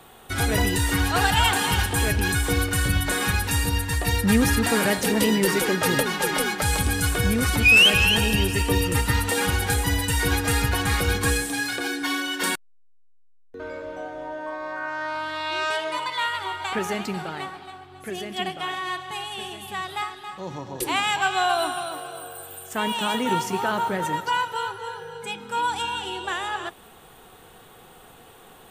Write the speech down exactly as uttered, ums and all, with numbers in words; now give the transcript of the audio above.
New Super Rajmani Musical Group. New Super Rajmani Musical Group. Presenting by. Presenting by. Oh ho ho. Santali Rusika present.